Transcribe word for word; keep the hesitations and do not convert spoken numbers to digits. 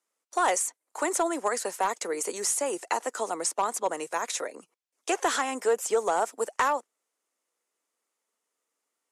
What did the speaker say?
Plus, Quince only works with factories that use safe, ethical, and responsible manufacturing. Get the high-end goods you'll love without